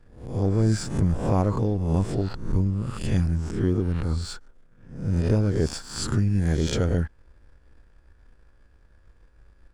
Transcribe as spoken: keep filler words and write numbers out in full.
Always the methodical, muffled boom of cannon through the windows, and the delegates screaming at each other.